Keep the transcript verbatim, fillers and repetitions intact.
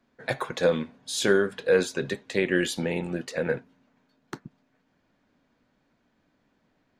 Equitum served as the dictator's main lieutenant.